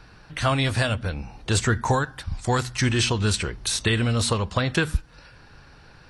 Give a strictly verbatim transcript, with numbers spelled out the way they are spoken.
County of Hennepin, District Court, fourth Judicial District, State of Minnesota Plaintiff,